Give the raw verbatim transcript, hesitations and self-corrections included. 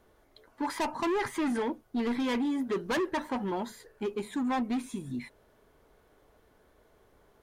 Pour sa première saison, il réalise de bonnes performances et est souvent décisif.